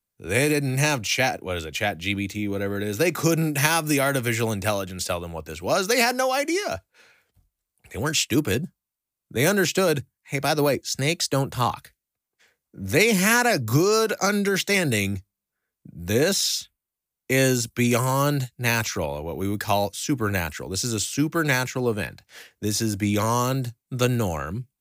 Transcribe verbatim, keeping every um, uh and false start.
They didn't have chat, what is it, Chat G P T, whatever it is. They couldn't have the artificial intelligence tell them what this was. They had no idea. They weren't stupid. They understood, hey, by the way, snakes don't talk. They had a good understanding. This is beyond natural, what we would call supernatural. This is a supernatural event. This is beyond the norm.